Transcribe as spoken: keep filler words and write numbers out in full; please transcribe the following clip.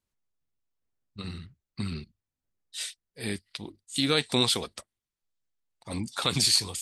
うん。うん。えっと、意外と面白かった。感感じします。